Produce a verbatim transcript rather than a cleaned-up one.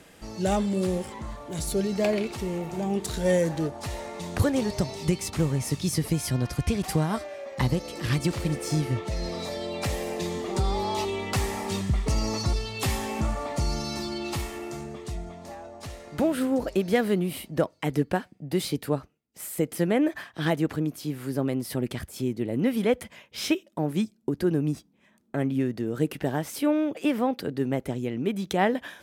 L'amour, la solidarité, l'entraide. Prenez le temps d'explorer ce qui se fait sur notre territoire avec Radio Primitive. Bonjour et bienvenue dans À deux pas de chez toi. Cette semaine, Radio Primitive vous emmène sur le quartier de la Neuvillette chez Envie Autonomie. Un lieu de récupération et vente de matériel médical